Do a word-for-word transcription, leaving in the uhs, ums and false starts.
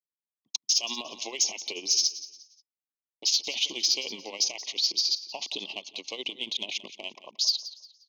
Some voice actors, especially certain voice actresses, often have devoted international fan clubs.